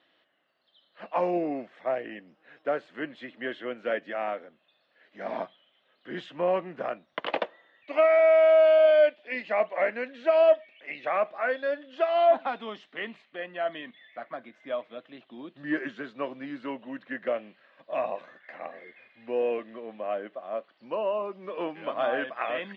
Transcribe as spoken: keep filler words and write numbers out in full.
Oh, fein. Das wünsche ich mir schon seit Jahren. Ja, bis morgen dann. Dreht! Ich hab einen Job! Ich hab einen Job! Du spinnst, Benjamin. Sag mal, geht's dir auch wirklich gut? Mir ist es noch nie so gut gegangen. Ach, Karl, morgen um halb acht, morgen um ja, halb acht.